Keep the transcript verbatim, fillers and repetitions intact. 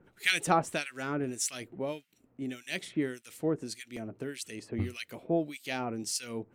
we kind of toss that around, and it's like, well, you know, next year the fourth is going to be on a Thursday, so you're like a whole week out, and so